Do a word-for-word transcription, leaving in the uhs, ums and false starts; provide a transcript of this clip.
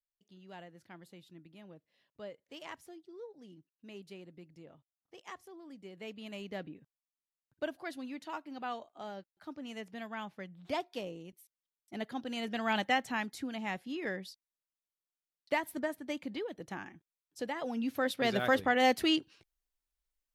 taking you out of this conversation to begin with, but they absolutely made Jade a big deal. They absolutely did. They being A E W. But of course, when you're talking about a company that's been around for decades and a company that's been around at that time two and a half years, that's the best that they could do at the time. So that when you first read exactly. the first part of that tweet,